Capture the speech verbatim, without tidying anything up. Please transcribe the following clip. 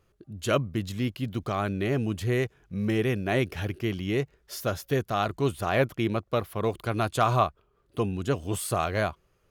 جب بجلی کی دکان نے مجھے میرے نئے گھر کے لیے سستے تار کو زائد قیمت پر فروخت کرنا چاہا تو مجھے غصہ آ گیا۔